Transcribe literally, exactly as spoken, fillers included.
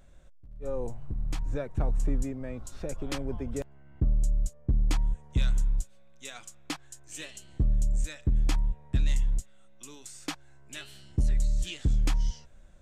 Yo, Zach Talks T V, man, checking in with the game. Yeah, yeah, Zach, Zach, and then loose, never, yeah.